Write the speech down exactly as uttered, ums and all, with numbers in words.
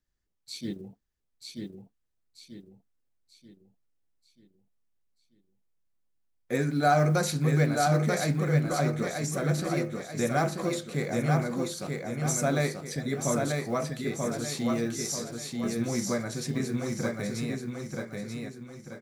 sí, sí, sí, sí, sí, sí. Es, la verdad sí es muy Es, buena, la sino que verdad sí hay, es muy por buena, ejemplo, hay sino que dos, hay, está por la ejemplo, hay serie dos, de está la serie Narcos, que a de mí no me Narcos, gusta, que a mí no me está la gusta, serie Pablo está la Escobar, serie que Pablo esa sí Escobar, que es, esa sí es muy es, buena, esa serie es es muy muy buena, esa serie entretenida. es muy entretenida.